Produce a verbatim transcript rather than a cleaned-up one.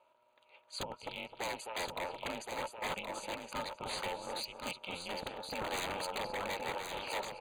Su dieta está compuesta por insectos, gusanos y pequeños vertebrados que vuelan.